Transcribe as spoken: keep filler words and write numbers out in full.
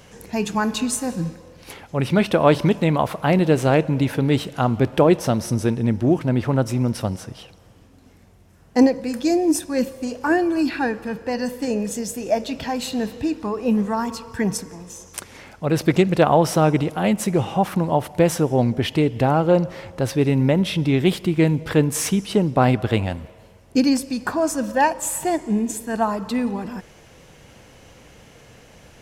Page one twenty-seven. Und ich möchte euch mitnehmen auf eine der Seiten, die für mich am bedeutsamsten sind in dem Buch, nämlich hundertsiebenundzwanzig. And it begins with the only hope of better things is the education of people in right principles. Und es beginnt mit der Aussage, die einzige Hoffnung auf Besserung besteht darin, dass wir den Menschen die richtigen Prinzipien beibringen. It is because of that sentence that I do what I